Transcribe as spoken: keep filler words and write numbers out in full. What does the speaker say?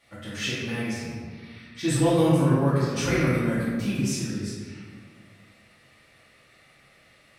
director of Shape magazine. She is well known for her work as a trainer in the American T V series